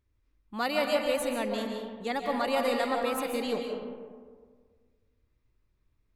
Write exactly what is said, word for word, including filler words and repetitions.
மரியாதையா பேசுங்க அண்ணி. எனக்கும் மரியாதை இல்லாம பேச தெரியும்.